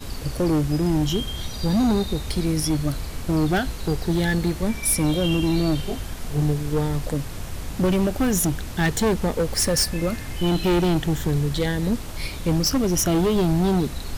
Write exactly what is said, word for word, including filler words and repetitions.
okukola obulungi wamu n'okukkirizibwa oba okuyambibwa singa omulimu ogwo gumuggwaako. Buli mukozi ateekwa okusasulwa empeera entuufu emugyamu emusobozesa ye yennyini